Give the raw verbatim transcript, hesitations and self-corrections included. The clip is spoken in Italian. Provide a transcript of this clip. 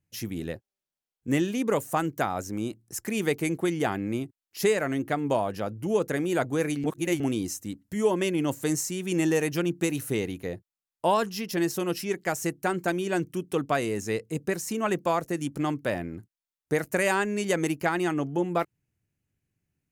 civile. Nel libro Fantasmi scrive che in quegli anni c'erano in Cambogia due o tremila guerriglieri comunisti, più o meno inoffensivi, nelle regioni periferiche. Oggi ce ne sono circa settantamila in tutto il paese e persino alle porte di Phnom Penh. Per tre anni gli americani hanno bombardato